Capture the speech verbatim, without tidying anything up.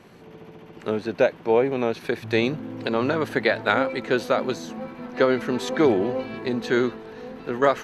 I was a deck boy when I was fifteen, and I'll never forget that, because that was going from school into the rough